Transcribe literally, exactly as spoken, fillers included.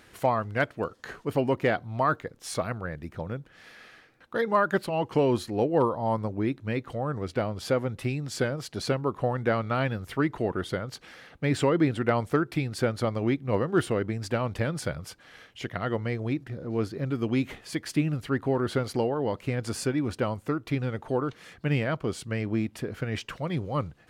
Farm Network with a look at markets. I'm Randy Koenen. Grain markets all closed lower on the week. May corn was down seventeen cents. December corn down nine and three quarter cents. May soybeans were down thirteen cents on the week. November soybeans down ten cents. Chicago May wheat was end of the week sixteen and three quarter cents lower, while Kansas City was down thirteen and a quarter. Minneapolis May wheat finished twenty-one